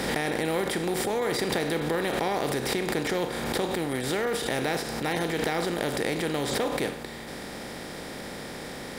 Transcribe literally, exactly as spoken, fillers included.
And in order to move forward, it seems like they're burning all of the team control token reserves, and that's nine hundred thousand of the Angel Nodes token.